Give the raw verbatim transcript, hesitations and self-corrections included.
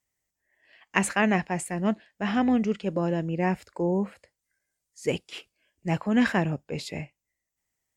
اصغر نفس زنان و همان جور که بالا می رفت گفت زک نکنه خراب بشه.